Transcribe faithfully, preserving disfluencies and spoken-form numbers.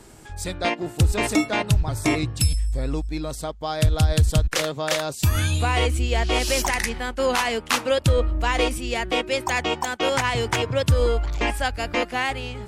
Senta com força, senta no macete. Felupe lança pra ela, essa treva é assim. Parecia tempestade, tanto raio que brotou. Parecia tempestade, tanto raio que brotou. Vai, soca com carinho,